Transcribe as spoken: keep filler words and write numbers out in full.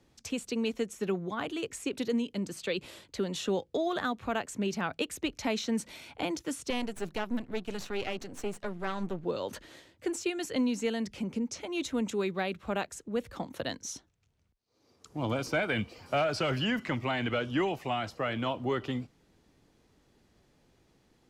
testing methods that are widely accepted in the industry to ensure all our products meet our expectations and the standards of government regulatory agencies around the world. Consumers in New Zealand can continue to enjoy Raid products with confidence. Well, that's that then. Uh, so if you've complained about your fly spray not working,